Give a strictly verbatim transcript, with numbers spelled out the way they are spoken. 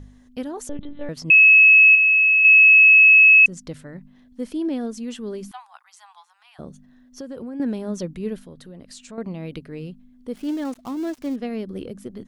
It also deserves notice. differ, the females usually somewhat resemble the males, so that when the males are beautiful to an extraordinary degree, the females almost invariably exhibit